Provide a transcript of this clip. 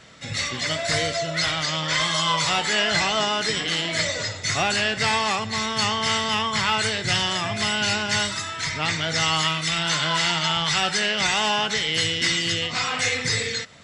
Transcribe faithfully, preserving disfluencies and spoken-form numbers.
Krishna Krishna Hare Hare Hare Rama Hare Rama Rama Rama Hare Hare